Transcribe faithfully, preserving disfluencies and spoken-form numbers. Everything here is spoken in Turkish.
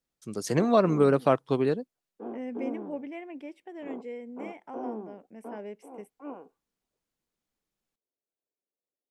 Senin var mı böyle farklı hobilerin? Eee, benim hobilerime geçmeden önce ne alanda mesela web sitesi